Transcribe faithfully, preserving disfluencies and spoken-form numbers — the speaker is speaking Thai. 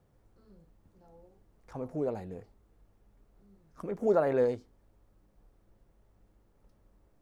เขาไม่พูดอะไรเลยเขาไม่พูดอะไรเลย